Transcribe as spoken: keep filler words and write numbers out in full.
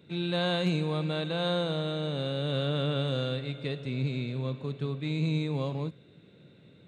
الله وملائكته وكتبه ورسله